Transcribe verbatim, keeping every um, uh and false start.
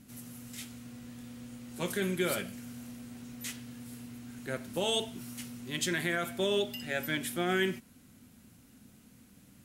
Looking good. Got the bolt, inch and a half bolt, half inch fine.